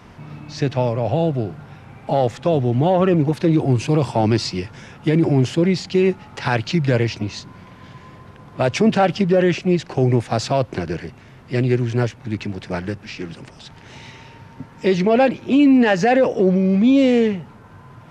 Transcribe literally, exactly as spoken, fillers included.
ستاره ها و آفتاب و ماه رو میگفتن یه عنصر خامسیه، یعنی عنصری است که ترکیب درش نیست و چون ترکیب درش نیست کون و فساد نداره، یعنی یه روز نش بوده که متولد بشه یه روز فاسد. اجمالاً این نظر عمومی